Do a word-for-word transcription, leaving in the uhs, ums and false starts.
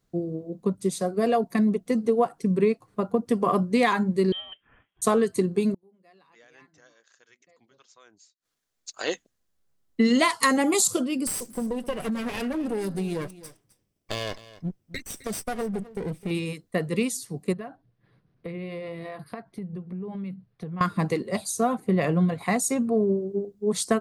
وكنت شغالة وكان بتدي وقت بريك، فكنت بقضيه عند ال- صالة البينج بونج ألعب يعني انت يعني. خريجة كمبيوتر ساينس صحيح؟ لا أنا مش خريج الكمبيوتر، أنا علوم رياضيات، اه بس بشتغل بالت- في التدريس وكده. إيه، خدت دبلومة معهد الإحصاء في العلوم الحاسب و- واشتغلت